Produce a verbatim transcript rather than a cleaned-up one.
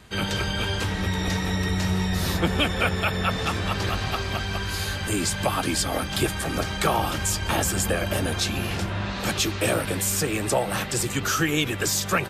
These bodies are a gift from the gods, as is their energy. But you arrogant Saiyans all act as if you created the strength